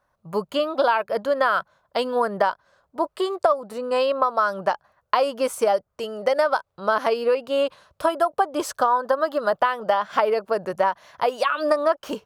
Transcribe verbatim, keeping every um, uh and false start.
Booking clerk ꯑꯗꯨꯅ ꯑꯩꯉꯣꯟꯗ booking ꯇꯧꯗ꯭ꯔꯤꯉꯩ ꯃꯃꯥꯡꯗ ꯑꯩꯒꯤ ꯁꯦꯜ ꯇꯤꯡꯗꯅꯕ ꯃꯍꯩꯔꯣꯏꯒꯤ ꯊꯣꯏꯗꯣꯛꯄ ꯗꯤꯁꯀꯥꯎꯟꯠ ꯑꯃꯒꯤ ꯃꯇꯥꯡꯗ ꯍꯥꯏꯔꯛꯄꯗꯨꯗ ꯑꯩ ꯌꯥꯝꯅ ꯉꯛꯈꯤ ꯫